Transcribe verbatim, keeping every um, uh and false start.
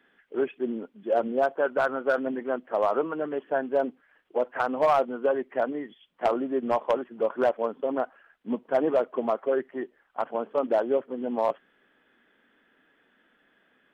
رشد جمعیت در نظر نمیگیرن، تورم نمیسنجن و تنها از نظر کمی تولید ناخالص داخل افغانستان مبتنی بر کمک‌هایی که افغانستان دریافت می‌کنه